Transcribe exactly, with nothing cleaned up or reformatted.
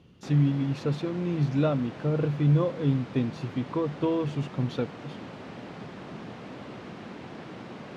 La civilización islámica refinó e intensificó todos sus conceptos.